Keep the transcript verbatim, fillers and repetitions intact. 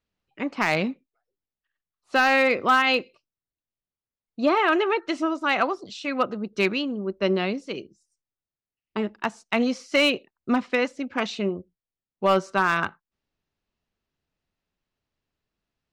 Okay. So, like, yeah, when I read this, I was like, I wasn't sure what they were doing with their noses. And, and you see, my first impression was that